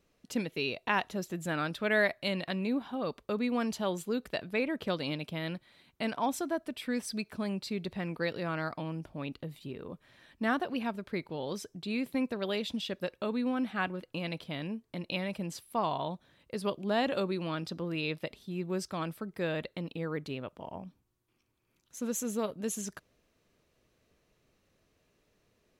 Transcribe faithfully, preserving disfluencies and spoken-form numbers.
Timothy, at Toasted Zen on Twitter, in A New Hope, Obi-Wan tells Luke that Vader killed Anakin, and also that the truths we cling to depend greatly on our own point of view. Now that we have the prequels, do you think the relationship that Obi-Wan had with Anakin and Anakin's fall is what led Obi-Wan to believe that he was gone for good and irredeemable? So this is a, this is a